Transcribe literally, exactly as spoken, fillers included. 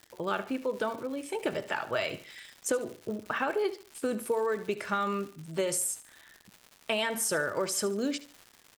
a lot of people don't really think of it that way. So how did Food Forward become this answer or solution